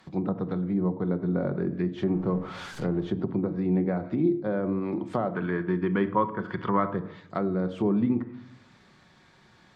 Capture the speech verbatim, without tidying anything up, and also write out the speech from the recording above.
puntata dal vivo, quella della, dei, dei cento, eh, le cento puntate di Negati, um, fa delle, dei, dei bei podcast che trovate al suo link